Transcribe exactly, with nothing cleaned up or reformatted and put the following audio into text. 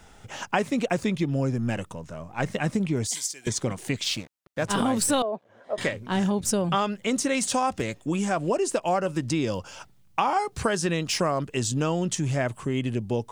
I think I think you're more than medical, though. I, th- I think you're a sister that's going to fix shit. That's what I, I hope think. so. Okay. I hope so. Um, in today's topic, we have what is the art of the deal? Our President Trump is known to have created a book